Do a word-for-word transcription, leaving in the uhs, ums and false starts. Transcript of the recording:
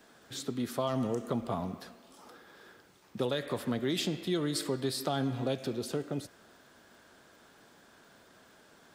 is to be far more compound. The lack of migration theories for this time led to the circumstance